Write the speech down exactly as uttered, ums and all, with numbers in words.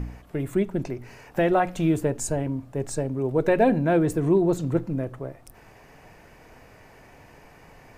very frequently, they like to use that same, that same rule. What they don't know is the rule wasn't written that way.